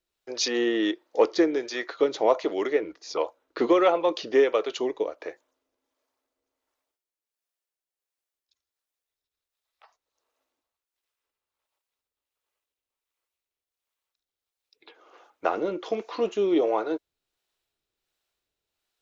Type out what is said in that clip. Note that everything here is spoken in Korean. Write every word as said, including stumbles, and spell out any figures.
인지 어쨌는지 그건 정확히 모르겠어. 그거를 한번 기대해 봐도 좋을 것 같아. 나는 톰 크루즈 영화는